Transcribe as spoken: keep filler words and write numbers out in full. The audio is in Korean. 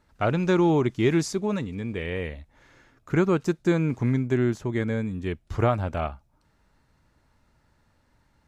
나름대로 이렇게 예를 쓰고는 있는데 그래도 어쨌든 국민들 속에는 이제 불안하다.